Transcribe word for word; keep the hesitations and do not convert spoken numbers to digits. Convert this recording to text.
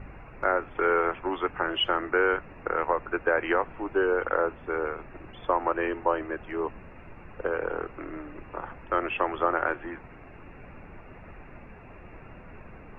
از روز پنجشنبه قابل دریافت بوده از سامانه مای مدیو. دانش آموزان عزیز